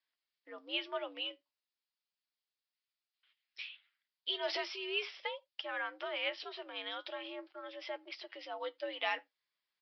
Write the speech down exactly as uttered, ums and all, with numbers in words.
Lo mismo, lo mismo. Y no sé si viste que hablando de eso, se me viene otro ejemplo, no sé si has visto que se ha vuelto viral